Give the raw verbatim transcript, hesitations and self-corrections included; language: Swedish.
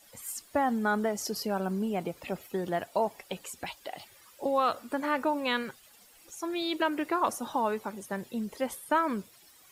spännande sociala medieprofiler och experter. Och den här gången, som vi ibland brukar ha, så har vi faktiskt en intressant